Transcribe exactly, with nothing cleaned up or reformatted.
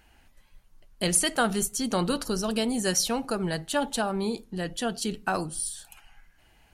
Elle s'est investie dans d'autres organisations comme la Church Army, la Churchill House.